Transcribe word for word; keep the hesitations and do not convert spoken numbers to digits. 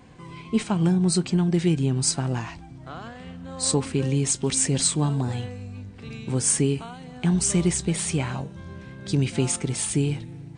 e falamos o que não deveríamos falar. Sou feliz por ser sua mãe. Você é um ser especial que me fez crescer